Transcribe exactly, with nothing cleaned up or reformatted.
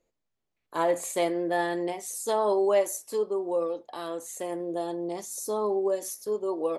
I'll send an S O S to the world. I'll send an S O S to the world.